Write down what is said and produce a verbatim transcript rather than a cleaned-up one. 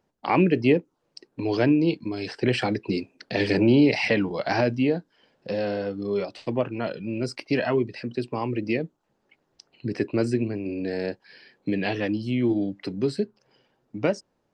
عمرو دياب مغني ما يختلفش على اتنين، أغانيه حلوة هادية. آه، ويعتبر نا- ناس كتير قوي بتحب تسمع عمرو دياب، بتتمزج من آه، من أغانيه وبتتبسط. بس